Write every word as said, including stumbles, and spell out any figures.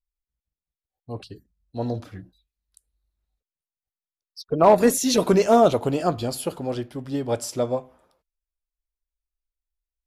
Ok. Moi non plus. Parce que, non, en vrai, si, j'en connais un. J'en connais un, bien sûr. Comment j'ai pu oublier Bratislava?